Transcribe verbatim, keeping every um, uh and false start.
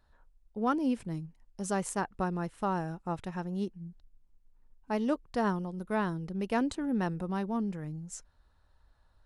One evening, as I sat by my fire after having eaten, I looked down on the ground and began to remember my wanderings.